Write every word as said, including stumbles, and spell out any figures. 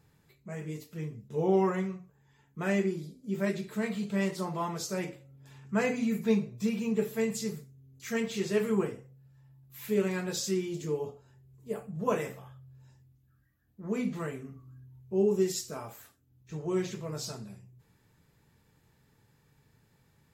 Maybe it's been boring. Maybe you've had your cranky pants on by mistake. Maybe you've been digging defensive trenches everywhere, feeling under siege or you know, whatever. We bring all this stuff to worship on a Sunday.